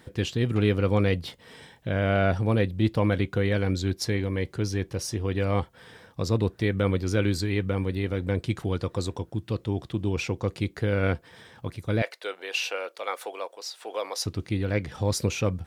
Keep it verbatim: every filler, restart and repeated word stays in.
És évről évre van egy, van egy brit-amerikai elemző cég, amely közzéteszi, hogy a, az adott évben, vagy az előző évben, vagy években kik voltak azok a kutatók, tudósok, akik, akik a legtöbb, és talán fogalmazhatok így, a leghasznosabb